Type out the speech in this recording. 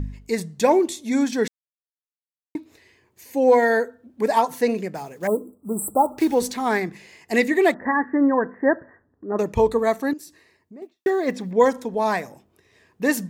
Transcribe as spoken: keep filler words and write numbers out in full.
is don't use your for without thinking about it, right? Respect people's time. And if you're going to cash in your chips, another poker reference, make sure it's worthwhile. This